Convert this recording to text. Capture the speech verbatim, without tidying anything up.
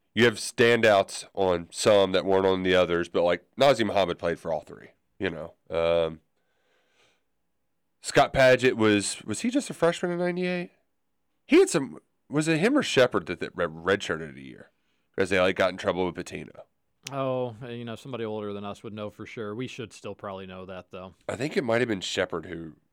you have standouts on some that weren't on the others, but like Nazr Muhammad played for all three, you know. Um, Scott Padgett was, was he just a freshman in ninety-eight? He had some, was it him or Shepard that, that redshirted a year? Because they like got in trouble with Pitino. Oh, you know, somebody older than us would know for sure. We should still probably know that, though. I think it might have been Shepard who